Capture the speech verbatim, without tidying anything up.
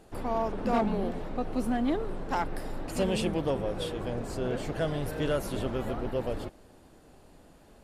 Koło domu. Pod Poznaniem? Tak. Chcemy się budować, więc szukamy inspiracji, żeby wybudować